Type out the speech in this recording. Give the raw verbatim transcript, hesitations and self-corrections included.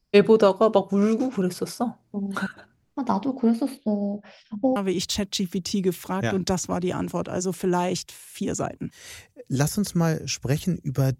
애 보다가 막 울고 그랬었어. 어. 아, 나도 그랬었어. 어. Habe ich ChatGPT gefragt ja. und das war die Antwort. Also vielleicht vier Seiten. Lass uns mal sprechen über